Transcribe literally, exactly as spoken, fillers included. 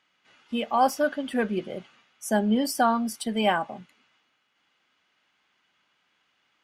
He also contributed some new songs to the album.